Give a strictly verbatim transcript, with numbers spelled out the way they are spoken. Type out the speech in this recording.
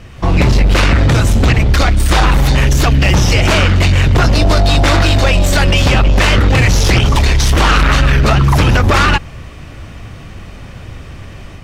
I'll get your campus when it cuts off, so does your head. Boogie woogie woogie waits under your bed when I shake, spot, run through the bottom.